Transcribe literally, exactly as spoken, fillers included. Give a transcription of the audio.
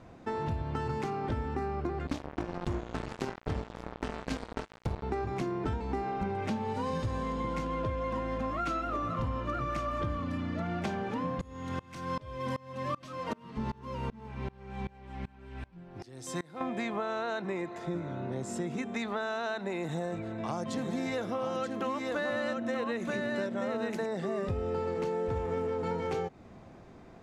जैसे हम दीवाने थे वैसे ही दीवाने हैं, आज भी ये होठों पे तेरे ही तराने हैं।